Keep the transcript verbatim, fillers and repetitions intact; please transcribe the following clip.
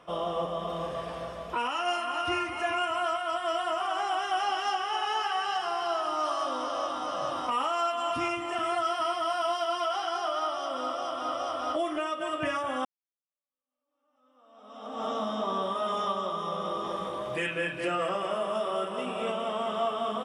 दिल जानिया